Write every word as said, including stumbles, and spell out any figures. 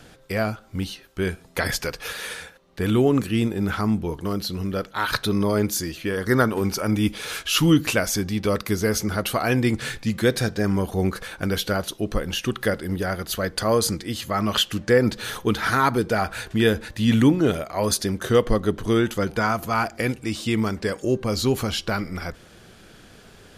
er mich begeistert. Der Lohengrin in Hamburg neunzehnhundertachtundneunzig. Wir erinnern uns an die Schulklasse, die dort gesessen hat. Vor allen Dingen die Götterdämmerung an der Staatsoper in Stuttgart im Jahre zweitausend. Ich war noch Student und habe da mir die Lunge aus dem Körper gebrüllt, weil da war endlich jemand, der Oper so verstanden hat.